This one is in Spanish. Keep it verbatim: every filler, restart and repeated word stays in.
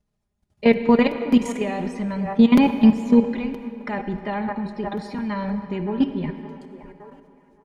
El Poder Judicial se mantiene en Sucre, capital constitucional de Bolivia.